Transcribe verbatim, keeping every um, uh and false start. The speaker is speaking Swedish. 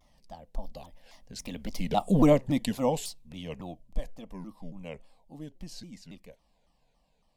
där poddar. Det skulle betyda oerhört mycket för oss. Vi gör då bättre produktioner och vet precis vilka